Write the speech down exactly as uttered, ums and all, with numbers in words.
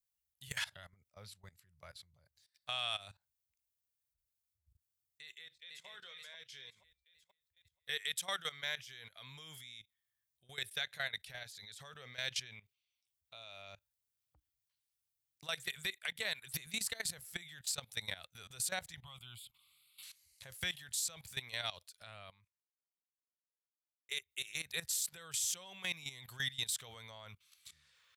Yeah. Um, I was waiting for you to buy it, so I'm buy it. Uh, it, it, it's hard it, to imagine. It, it's hard to imagine a movie with that kind of casting. It's hard to imagine. Uh, like they, they again, they, these guys have figured something out. The, the Safdie brothers have figured something out. Um, it, it it's there are so many ingredients going on.